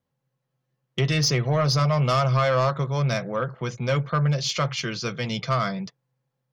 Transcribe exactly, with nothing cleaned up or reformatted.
It is a horizontal non-hierarchical network with no permanent structures of any kind.